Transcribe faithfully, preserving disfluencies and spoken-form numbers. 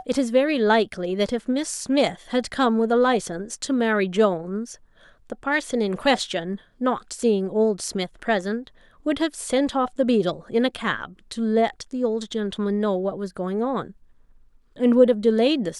It is very likely that if Miss Smith had come with a license to marry Jones, the parson in question, not seeing old Smith present, would have sent off the beadle in a cab to let the old gentleman know what was going on, and would have delayed the